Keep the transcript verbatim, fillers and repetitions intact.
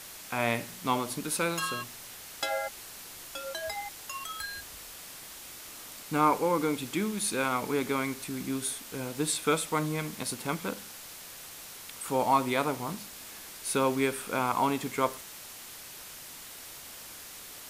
a normal synthesizer. So now what we're going to do is uh, we are going to use uh, this first one here as a template for all the other ones. So we have uh, only to drop